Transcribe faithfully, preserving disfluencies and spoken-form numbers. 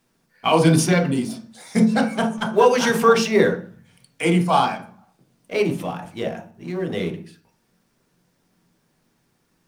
I was in the seventies. What was your first year? eighty-five. eighty-five, yeah. You were in the eighties.